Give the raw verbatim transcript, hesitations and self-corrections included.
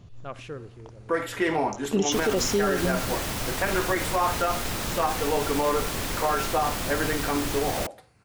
Now surely he would. Brakes came on. Just the momentum carried that far. The tender brakes locked up, stopped the locomotive, car stopped, everything comes to a halt.